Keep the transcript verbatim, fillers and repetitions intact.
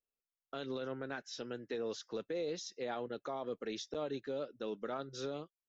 En l'anomenat sementer dels Clapers hi ha una cova prehistòrica del bronze.